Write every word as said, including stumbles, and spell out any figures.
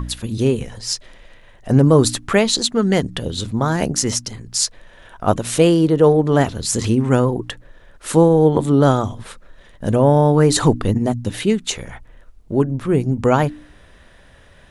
for years, and the most precious mementos of my existence are the faded old letters that he wrote, full of love, and always hoping that the future would bring bright